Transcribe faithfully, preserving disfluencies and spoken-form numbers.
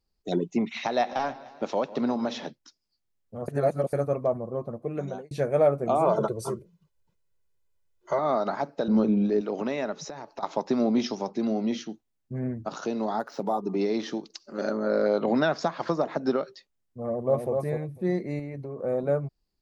ثلاثين حلقه ففوتت منهم مشهد. انا واخد العشرة ثلاث اربع مرات، انا كل ما انا الاقيه شغال على التلفزيون اه كنت بسيبه. اه انا حتى الم... ال- الاغنيه نفسها بتاع فاطمه وميشو، فاطمه وميشو امم اخين وعكس بعض بيعيشوا. آه، الاغنيه نفسها حافظها لحد دلوقتي. الله فاطين في ايده قلم